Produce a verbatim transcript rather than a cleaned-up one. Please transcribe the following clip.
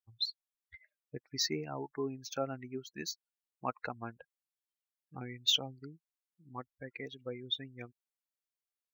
comes. Let me see how to install and use this mod command. Now install the mod package by using yum